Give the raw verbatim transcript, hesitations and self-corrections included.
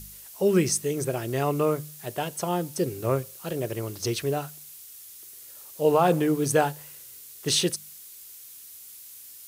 All these things that I now know, at that time, didn't know. I didn't have anyone to teach me that. All I knew was that the shit's